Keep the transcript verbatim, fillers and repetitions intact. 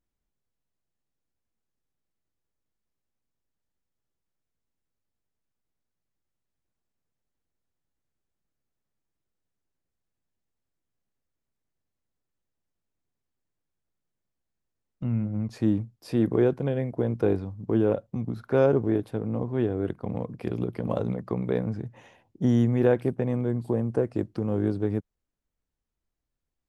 Mm, sí, sí, voy a tener en cuenta eso. Voy a buscar, voy a echar un ojo y a ver cómo, qué es lo que más me convence. Y mira que teniendo en cuenta que tu novio es vegetariano,